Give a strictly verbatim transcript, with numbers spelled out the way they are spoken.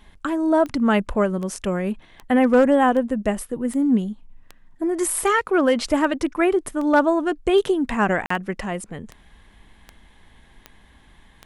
I loved my poor little story, and I wrote it out of the best that was in me. And it is sacrilege to have it degraded to the level of a baking powder advertisement.